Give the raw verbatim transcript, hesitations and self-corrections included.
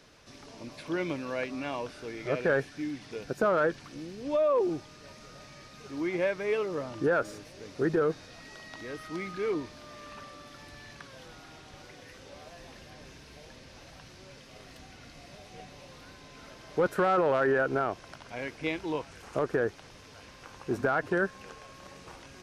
I'm trimming right now, so you gotta okay. excuse the... That's all right. Whoa! Do we have ailerons? Yes, we do. Yes, we do. What throttle are you at now? I can't look. Okay. Is Doc here?